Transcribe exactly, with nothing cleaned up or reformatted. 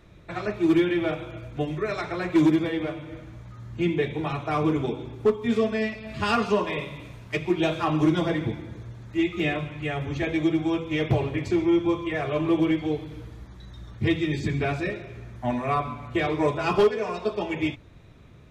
Kala kiuri riba, bongdre la kala kiuri riba. Himbe kuma ata horibo. Poti zone, har zone, ekulia kam gurino haribo. Dia kia kia busha di guribo, kia politics guribo, kia alam lo guribo. Heji ni sinda se, honoram kia algorota. Apa ini orang tu komedi.